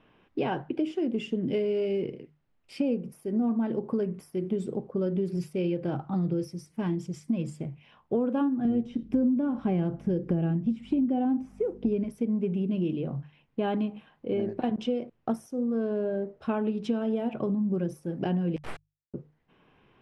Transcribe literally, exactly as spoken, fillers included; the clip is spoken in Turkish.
Ya bir de şöyle düşün, eee şeye gitse, normal okula gitse, düz okula, düz liseye ya da Anadolu Lisesi, Fen Lisesi neyse. Oradan eee, çıktığında hayatı garanti, hiçbir şeyin garantisi yok ki, yine senin dediğine geliyor. Yani eee, Evet. bence asıl eee, parlayacağı yer onun burası. Ben öyle.